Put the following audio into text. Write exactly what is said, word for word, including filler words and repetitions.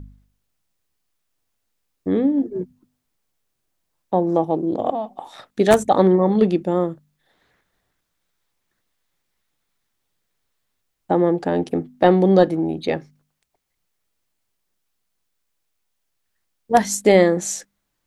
Hmm. Allah Allah. Biraz da anlamlı gibi ha. Tamam kankim. Ben bunu da dinleyeceğim. Last Dance.